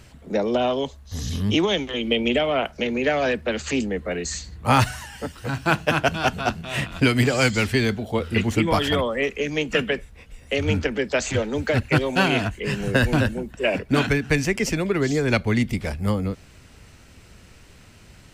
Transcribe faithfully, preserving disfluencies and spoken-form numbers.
de al lado, uh-huh. y bueno, y me miraba, me miraba de perfil, me parece. Ah. Lo miraba de perfil, le puso, le puso el pájaro. Yo, es, es mi interpretación. Es mi interpretación, nunca quedó muy, eh, muy, muy, muy claro. No, pe- pensé que ese nombre venía de la política, no, no.